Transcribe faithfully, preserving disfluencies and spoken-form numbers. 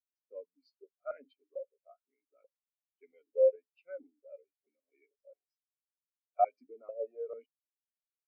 تا بیست و پنج هزار تا تخمین زد که مقدار کمی برای گونه‌های ارسال است. ترتیب نهایی ارائه